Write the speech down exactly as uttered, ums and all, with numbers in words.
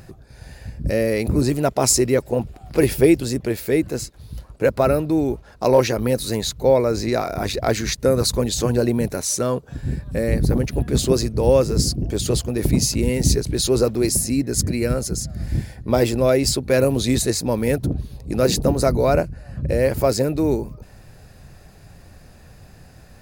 É, inclusive na parceria com prefeitos e prefeitas, preparando alojamentos em escolas e ajustando as condições de alimentação, é, principalmente com pessoas idosas, pessoas com deficiências, pessoas adoecidas, crianças. Mas nós superamos isso nesse momento e nós estamos agora é, fazendo